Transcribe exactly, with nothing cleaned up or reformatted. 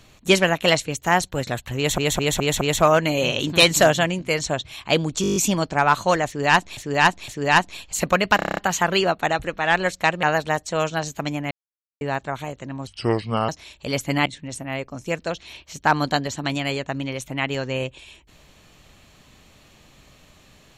Y es verdad que las fiestas, pues los previos son, son eh, intensos, son intensos. Hay muchísimo trabajo, la ciudad, ciudad, ciudad se pone patas arriba para preparar los carnes, las chosnas. Esta mañana a trabajar, ya tenemos chosnas. El escenario es un escenario de conciertos. Se está montando esta mañana ya también el escenario de